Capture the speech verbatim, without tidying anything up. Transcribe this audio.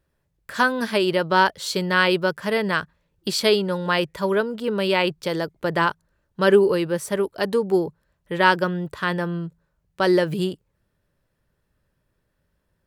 ꯈꯪ ꯍꯩꯔꯕ ꯁꯤꯟꯅꯥꯏꯕ ꯈꯔꯅ ꯏꯁꯩ ꯅꯣꯡꯃꯥꯏ ꯊꯧꯔꯝꯒꯤ ꯃꯌꯥꯏ ꯆꯜꯂꯛꯄꯗ ꯃꯔꯨ ꯑꯣꯏꯕ ꯁꯔꯨꯛ ꯑꯗꯨꯕꯨ ꯔꯥꯒꯝ ꯊꯥꯅꯝ ꯄꯜꯂꯚꯤ